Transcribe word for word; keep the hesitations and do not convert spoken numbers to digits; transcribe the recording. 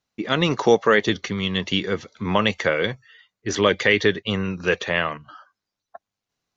The unincorporated community of Monaco is located in the town.